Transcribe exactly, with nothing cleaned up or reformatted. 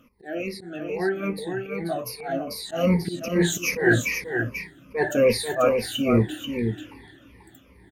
There is a memorial to him outside Saint Peter's Church. Better spot feud.